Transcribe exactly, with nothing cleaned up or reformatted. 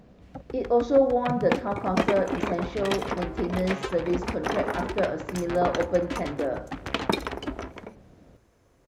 It also won the Town Council Essential Maintenance Service contract after a similar open tender.